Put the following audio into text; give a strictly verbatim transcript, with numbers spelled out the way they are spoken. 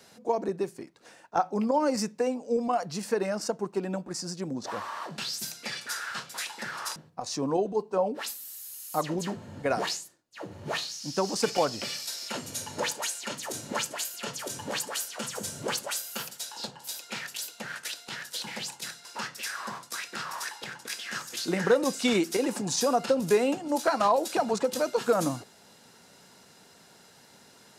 cobre defeito. Ah, o Noise tem uma diferença porque ele não precisa de música. Acionou o botão, agudo, grave. Então você pode... Lembrando que ele funciona também no canal que a música estiver tocando.